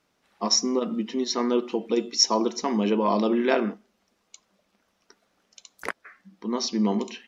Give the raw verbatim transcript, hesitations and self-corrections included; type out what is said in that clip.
Aslında bütün insanları toplayıp bir saldırsam mı acaba, alabilirler mi? Bu nasıl bir mamut?